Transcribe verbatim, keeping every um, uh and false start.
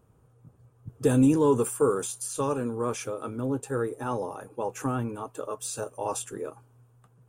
Danilo the First sought in Russia a military ally while trying not to upset Austria.